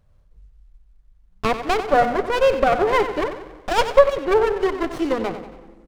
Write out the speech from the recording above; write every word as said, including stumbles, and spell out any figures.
আপনার কর্মচারীর ব্যবহার তো একদমই গ্রহণযোগ্য ছিল না।